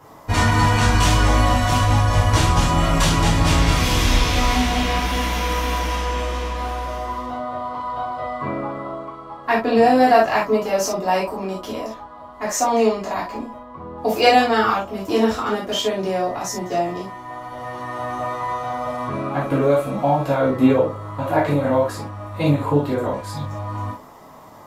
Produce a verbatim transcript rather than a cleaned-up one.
Ek beloof dat ek met jou sal bly kommunikeer. Ek sal nie onttrek nie. Of eerder my hart met enige ander persoon deel as met jou nie. Ek beloof om aan te hou deel wat ek in jou raak sien en God jou raak sien.